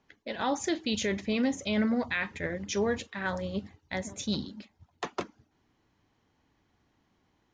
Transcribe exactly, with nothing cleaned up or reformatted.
It also featured famous animal actor George Ali as Teague.